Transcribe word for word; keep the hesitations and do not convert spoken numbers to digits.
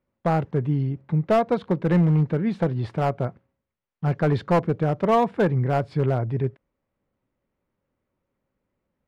parte di puntata ascolteremo un'intervista registrata al Caleidoscopio Teatro Off. Ringrazio la direttrice